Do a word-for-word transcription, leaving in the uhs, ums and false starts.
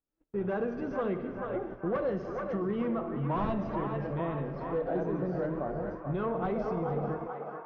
Dude, that is just like, what a stream monster this man is. Wait, Icy's in Grand Finals? No, Icy's in